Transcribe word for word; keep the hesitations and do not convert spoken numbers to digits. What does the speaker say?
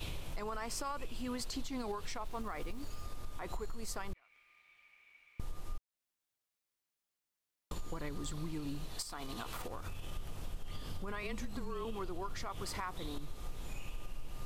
And when I saw that he was teaching a workshop on writing, I quickly signed up. What I was really signing up for. When I entered the room where the workshop was happening,